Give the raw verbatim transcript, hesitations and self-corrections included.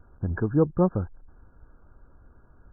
Think of your brother.